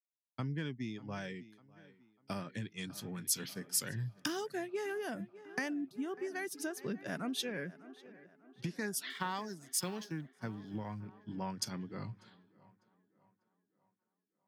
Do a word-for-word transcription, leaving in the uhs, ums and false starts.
I'm gonna be like uh, an influencer fixer. Oh, okay. Yeah, yeah, yeah. And you'll be very successful with that, I'm sure. Because how is someone should have long, long time ago